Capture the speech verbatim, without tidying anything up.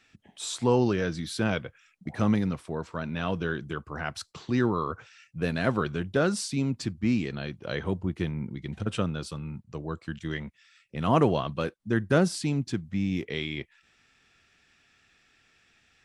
slowly, as you said, becoming in the forefront. Now they're they're perhaps clearer than ever. There does seem to be, and I, I hope we can we can touch on this on the work you're doing in Ottawa, but there does seem to be a